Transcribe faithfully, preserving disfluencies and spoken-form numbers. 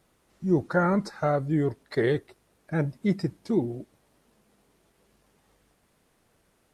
You can't have your cake and eat it too.